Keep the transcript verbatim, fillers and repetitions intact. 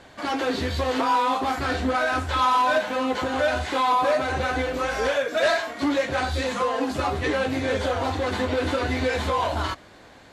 Quand j'ai pas mal, on passe à jouer à la star, non pour l'instant, on va garder tous les gars saison, vous savez qu'il y a une raison, parce qu'on se met sur une raison.